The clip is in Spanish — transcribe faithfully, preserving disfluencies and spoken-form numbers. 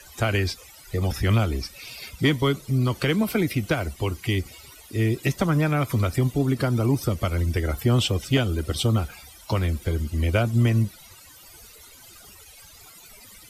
malestares emocionales. Bien, pues nos queremos felicitar porque eh, esta mañana la Fundación Pública Andaluza para la Integración Social de Personas con Enfermedad Mental